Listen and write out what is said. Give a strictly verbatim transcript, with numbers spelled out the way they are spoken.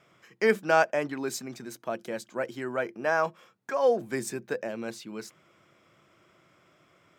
If not, and you're listening to this podcast right here, right now, go visit the M S U S